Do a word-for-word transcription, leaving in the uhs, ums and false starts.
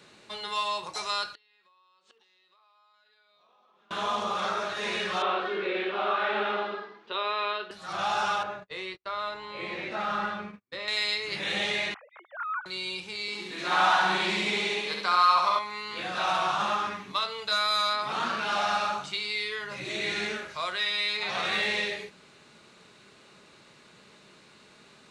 नमो भगवते वासुदेवाय तद एतं मे निहि यताहं मंद धीर हरे